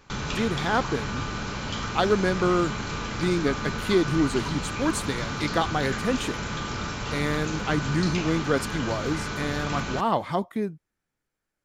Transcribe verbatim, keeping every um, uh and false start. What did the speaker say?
did happen. I remember being a, a kid who was a huge sports fan. It got my attention, and I knew who Wayne Gretzky was, and I'm like, wow, how could